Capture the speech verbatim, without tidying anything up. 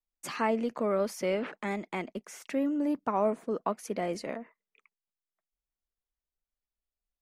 It is highly corrosive and an extremely powerful oxidizer.